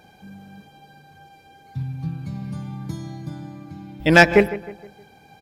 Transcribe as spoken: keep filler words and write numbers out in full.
En aquel